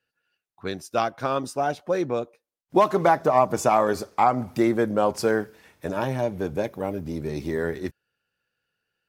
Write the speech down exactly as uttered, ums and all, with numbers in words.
Quince.com slash playbook. Welcome back to Office Hours. I'm David Meltzer, and I have Vivek Ranadive here. If